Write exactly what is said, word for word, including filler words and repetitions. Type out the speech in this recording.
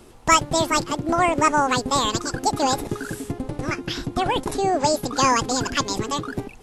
But there's like a more level right there, and I can't get to it. Well, there were two ways to go at the end of the pipe maze, weren't there?